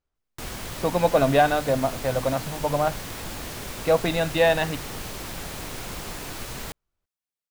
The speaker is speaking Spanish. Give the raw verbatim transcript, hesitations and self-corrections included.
Tú como colombiano que, ma- que lo conoces un poco más, ¿qué opinión tienes y